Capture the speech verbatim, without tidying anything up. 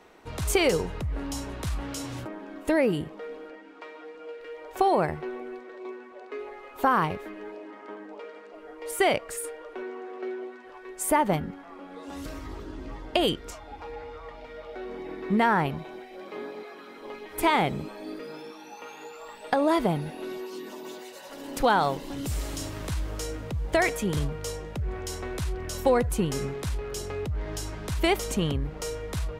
two, three, four, five, six, seven, eight, nine, ten, eleven, twelve, thirteen, fourteen, fifteen,